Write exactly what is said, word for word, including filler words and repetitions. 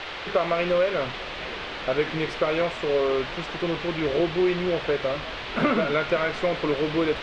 Par Marie-Noël, avec une expérience sur euh, tout ce qui tourne autour du robot et nous en fait. Hein. L'interaction entre le robot et l'être